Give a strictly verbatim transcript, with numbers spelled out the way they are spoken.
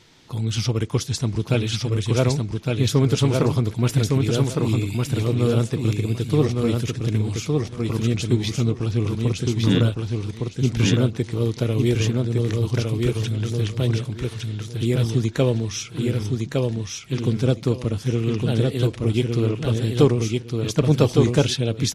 con esos sobrecostes tan brutales, esos sobrecostes tan brutales. En este momento estamos trabajando con más tranquilidad, estamos trabajando con más tranquilidad, llevando adelante prácticamente todos los proyectos que tenemos, todos los proyectos que estoy visitando el Palacio de los Deportes, estoy visitando el Palacio de los Deportes, impresionante que va a dotar a Oviedo, uno de los mejores complejos en el norte de España, complejos en el norte de España. Ayer adjudicábamos, ayer adjudicábamos el contrato para hacer el contrato, el proyecto de la Plaza de Toros, está a punto de adjudicarse a la pista